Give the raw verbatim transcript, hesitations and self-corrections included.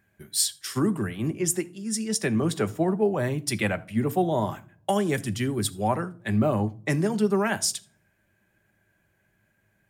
TruGreen is the easiest and most affordable way to get a beautiful lawn. All you have to do is water and mow, and they'll do the rest.